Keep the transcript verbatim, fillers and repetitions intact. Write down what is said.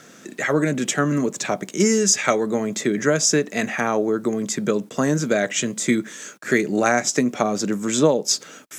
how we're going to determine what the topic is, how we're going to address it, and how we're going to build plans of action to create lasting positive results